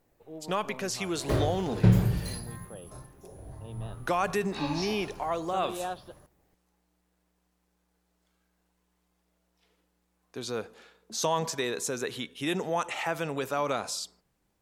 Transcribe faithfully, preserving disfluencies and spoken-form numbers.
It's not because he was lonely. Amen. God didn't need our love. There's a song today that says that he, he didn't want heaven without us.